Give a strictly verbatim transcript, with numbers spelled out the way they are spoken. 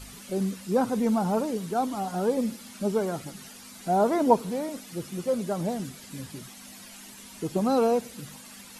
הם יחד עם ההרים, גם ההרים, מה זה יחד? ההרים רוקדים וצמחים גם הם שמחים. זאת אומרת,